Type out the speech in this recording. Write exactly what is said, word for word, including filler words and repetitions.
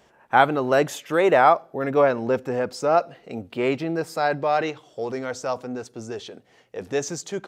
Having the legs straight out, we're gonna go ahead and lift the hips up, engaging this side body, holding ourselves in this position. If this is too